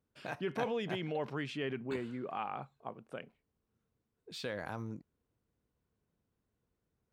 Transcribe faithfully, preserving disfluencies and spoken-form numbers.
You'd probably be more appreciated where you are, I would think. Sure, I'm